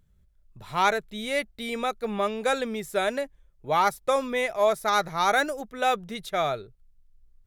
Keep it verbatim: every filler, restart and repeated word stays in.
भारतीय टीमक मङ्गल मिशन वास्तवमे असाधारण उपलब्धि छल!